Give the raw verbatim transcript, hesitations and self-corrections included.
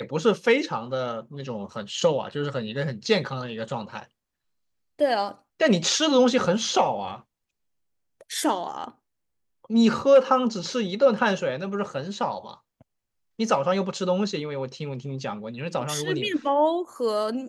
也不是非常的那种很瘦啊，就是很一个很健康的一个状态。对啊，但你吃的东西很少啊。少啊。你喝汤只吃一顿碳水，那不是很少吗？你早上又不吃东西，因为我听我听你讲过，你说早上如果你吃面包和